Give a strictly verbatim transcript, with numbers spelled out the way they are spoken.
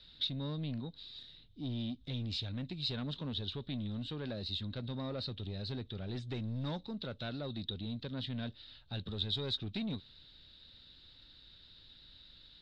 próximo domingo. Y, e inicialmente quisiéramos conocer su opinión sobre la decisión que han tomado las autoridades electorales de no contratar la auditoría internacional al proceso de escrutinio.